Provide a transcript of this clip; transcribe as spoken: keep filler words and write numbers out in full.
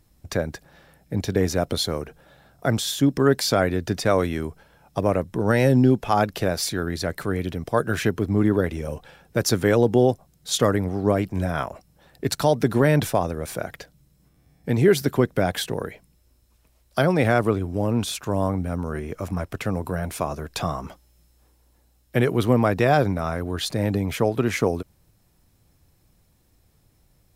content in today's episode. I'm super excited to tell you about a brand new podcast series I created in partnership with Moody Radio that's available starting right now. It's called The Grandfather Effect. And here's the quick backstory. I only have really one strong memory of my paternal grandfather, Tom. And it was when my dad and I were standing shoulder to shoulder